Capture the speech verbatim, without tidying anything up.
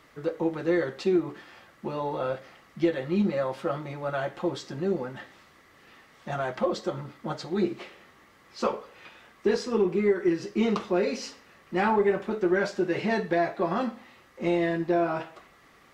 over there too will uh, get an email from me when I post a new one, and I post them once a week. So this little gear is in place. Now we're going to put the rest of the head back on, and uh,